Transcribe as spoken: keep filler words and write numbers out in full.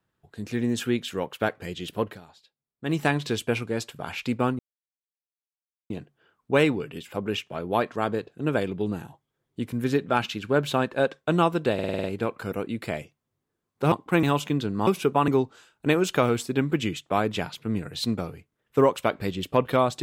concluding this week's Rocks Backpages podcast. Many thanks to special guest Vashti Bunyan. Wayward is published by White Rabbit and available now. You can visit Vashti's website at another day dot co dot uk. The Huck Prinny Hoskins and my hosts were Bunningle, and it was co-hosted and produced by Jasper Murison Bowie. The Rocks Backpages podcast